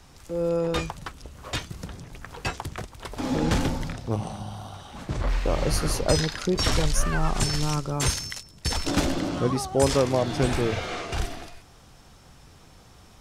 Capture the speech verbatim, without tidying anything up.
Äh. Oh. Da ist es eine Kröte ganz nah am Lager. Ja, die spawnt da immer am Tempel.